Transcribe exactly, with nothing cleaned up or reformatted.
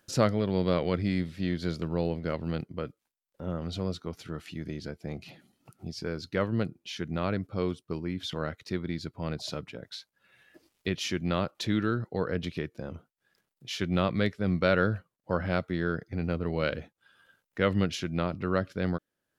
talk a little about what he views as the role of government, but um, so let's go through a few of these, I think. He says, government should not impose beliefs or activities upon its subjects. It should not tutor or educate them. It should not make them better or happier in another way. Government should not direct them or